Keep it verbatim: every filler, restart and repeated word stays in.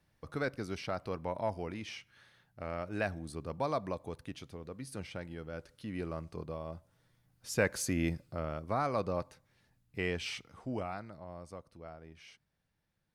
A következő sátorba, ahol is uh, lehúzod a balablakot, kicsatolod a biztonsági jövet, kivillantod a szexi uh, válladat, és Juan, az aktuális